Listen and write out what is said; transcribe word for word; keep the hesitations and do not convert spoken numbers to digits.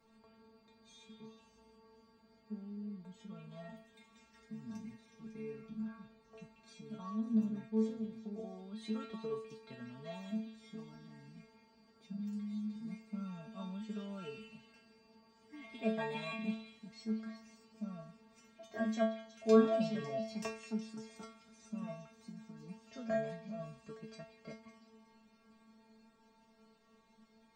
おー、面白いね。うん、それが土。ああ、なるほど。おー、白いところを切ってるのね。しょうがないね。ちょっとしてね。うん、あ、面白い。綺麗だね。そうか。うん。じゃあ、こういうふうにでも。そうそうそう。うん。そうだね。うん、溶けちゃって。